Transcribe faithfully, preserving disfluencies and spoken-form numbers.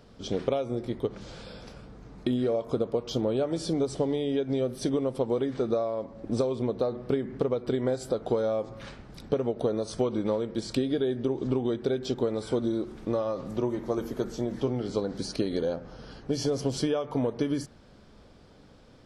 Prazniki i ovako da počnemo. Ja mislim da smo mi jedni od sigurno favorita da zauzmemo ta prva tri mesta koja, prvo koje nas vodi na olimpijske igre i drugo i treće koje nas vodi na drugi kvalifikacijni turnir za olimpijske igre. Mislim da smo svi jako motivisani.